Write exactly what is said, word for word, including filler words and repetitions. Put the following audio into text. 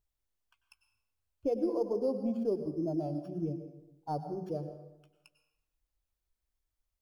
Kedu obodo bụ isi obodo na Naịjirịa? Abuja.